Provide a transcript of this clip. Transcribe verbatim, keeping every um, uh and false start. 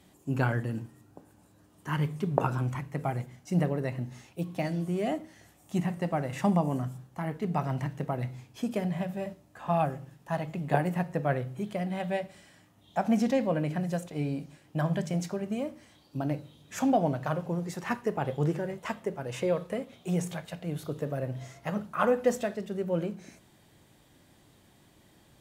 Garden, তার একটি বাগান থাকতে পারে। চিন্তা করে দেখেন, এই ক্যান দিয়ে কি থাকতে পারে? সম্ভাবনা, তার একটি বাগান থাকতে পারে। হি ক্যান হ্যাভ এ কার, তার একটি গাড়ি থাকতে পারে। হি ক্যান হ্যাভ এ, আপনি যেটাই বলেন এখানে জাস্ট এই নাউনটা চেঞ্জ করে দিয়ে মানে সম্ভাবনা, কারো কোনো কিছু থাকতে পারে, অধিকারে থাকতে পারে, সেই অর্থে এই স্ট্রাকচারটা ইউজ করতে পারেন। এখন আরও একটা স্ট্রাকচার যদি বলি,